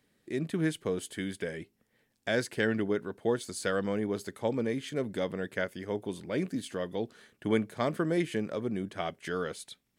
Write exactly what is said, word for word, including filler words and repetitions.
into his post Tuesday. As Karen DeWitt reports, the ceremony was the culmination of Governor Kathy Hochul's lengthy struggle to win confirmation of a new top jurist.